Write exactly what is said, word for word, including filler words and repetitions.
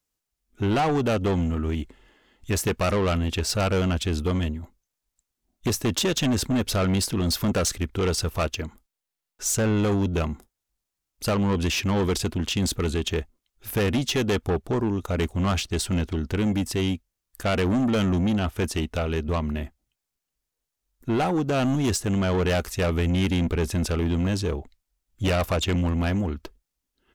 Lauda Domnului este parola necesară în acest domeniu. Este ceea ce ne spune psalmistul în Sfânta Scriptură să facem. Să-L lăudăm. Psalmul optzeci și nouă, versetul cincisprezece. Ferice de poporul care cunoaște sunetul trâmbiței, care umblă în lumina feței tale, Doamne. Lauda nu este numai o reacție a venirii în prezența lui Dumnezeu. Ea face mult mai mult.